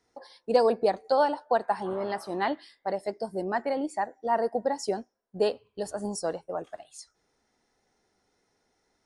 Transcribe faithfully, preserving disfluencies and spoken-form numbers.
ir a golpear todas las puertas a nivel nacional para efectos de materializar la recuperación de los ascensores de Valparaíso.